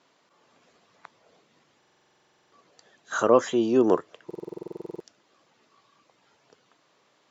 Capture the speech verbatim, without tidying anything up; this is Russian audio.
хороший юмор